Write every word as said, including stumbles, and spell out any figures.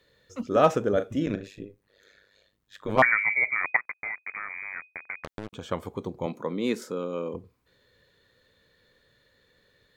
lasă de la tine și, și cumva și am făcut un compromis.